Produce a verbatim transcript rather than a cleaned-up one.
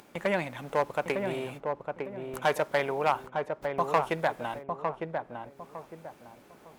นี่ก็ยังเห็นทำตัวปกติดีตัวปกติดีใครจะไปรู้ล่ะใครจะไปรู้ว่าเขาคิดแบบนั้นว่าเขาคิดแบบนั้นว่าเขาคิดแบบนั้น